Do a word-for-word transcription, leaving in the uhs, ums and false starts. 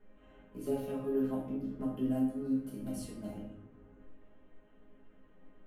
Les affaires relevant uniquement de l'indignité nationale.